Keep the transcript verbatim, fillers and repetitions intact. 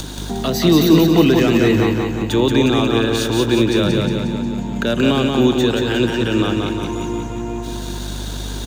ਅਸੀਂ ਉਸ ਨੂੰ ਭੁੱਲ ਜਾਂਦੇ ਹਾਂ ਜੋ ਦਿਨ ਆਵੇ ਸੋ ਦਿਨ ਜਾਏ, ਕਰਨਾ ਕੂਚ ਰਹਿਣ ਫਿਰ ਨਾਹੀ।